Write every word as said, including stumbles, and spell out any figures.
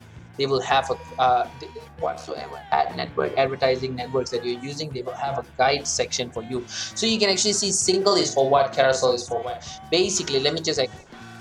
They will have a uh, whatsoever ad network advertising networks that you're using, they will have a guide section for you. So you can actually see single is for what, carousel is for what. Basically, let me just